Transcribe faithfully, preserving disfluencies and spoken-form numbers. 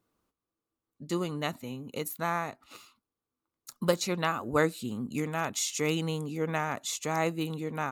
doing nothing. It's not, but you're not working. You're not straining. You're not striving. You're not